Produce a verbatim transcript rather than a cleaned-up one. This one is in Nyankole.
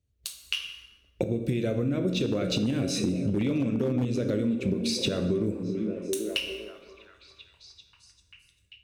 Obupiira buna bukye bwa kinyaatsi buri omunda omu maizi agari omu kibokisi kya buru.